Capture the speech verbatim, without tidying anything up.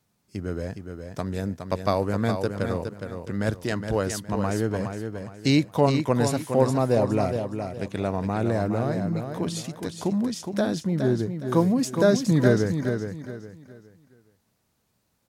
y bebé, y bebé. También, también papá, obviamente, papá, obviamente pero, pero el primer tiempo, primer es, tiempo mamá es mamá y bebé. Y con, y con, con esa con forma, esa de, hablar, de hablar, de que la mamá, que la le habla, ay, mi cosita, ¿cómo estás, mi bebé? ¿Cómo estás, mi bebé?